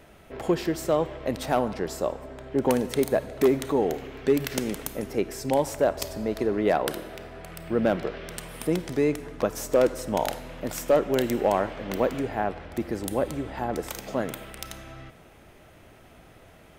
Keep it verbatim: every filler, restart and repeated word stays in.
Push yourself and challenge yourself. You're going to take that big goal, big dream, and take small steps to make it a reality. Remember, think big, but start small. And start where you are and what you have, because what you have is plenty.